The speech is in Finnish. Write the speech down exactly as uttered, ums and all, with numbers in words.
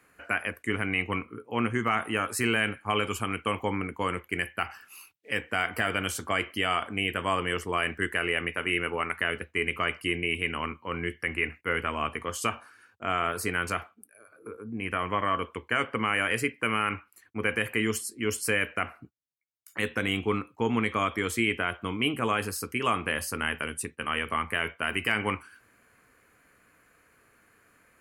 että, että kyllähän niin kuin on hyvä, ja silleen hallitushan nyt on kommunikoinutkin, että, että käytännössä kaikkia niitä valmiuslain pykäliä, mitä viime vuonna käytettiin, niin kaikkiin niihin on, on nyttenkin pöytälaatikossa ää, sinänsä. Niitä on varauduttu käyttämään ja esittämään, mutta et ehkä just, just se, että, että niin kuin kommunikaatio siitä, että no minkälaisessa tilanteessa näitä nyt sitten aiotaan käyttää, että ikään kuin